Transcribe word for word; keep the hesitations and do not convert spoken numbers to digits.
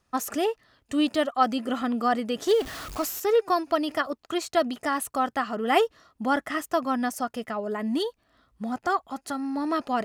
मस्कले Twitter अधिग्रहण गरेदेखि कसरी कम्पनीका उत्कृष्ट विकासकर्ताहरूलाई बर्खास्त गर्न सकेका होलान् नि? म त अचम्ममा परेँ।